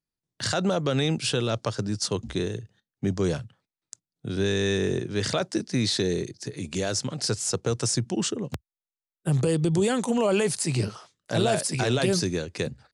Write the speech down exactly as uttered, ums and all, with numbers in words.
אחד מהבנים של הפחד לצחוק מבויאן. והחלטתי שהגיע הזמן קצת לספר את הסיפור שלו. בבויאן קוראים לו הלייפציגר. הלייפציגר, כן.